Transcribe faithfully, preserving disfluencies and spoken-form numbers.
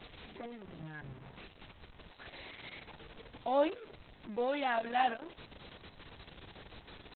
Estoy entrenando. Hoy voy a hablaros